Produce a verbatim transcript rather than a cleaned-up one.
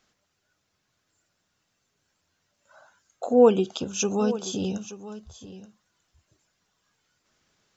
колики в животе